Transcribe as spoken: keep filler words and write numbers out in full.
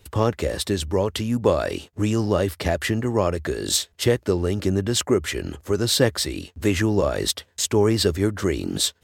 Podcast is brought to you by Real Life Captioned Eroticas. Check the link in the description for the sexy, visualized stories of your dreams.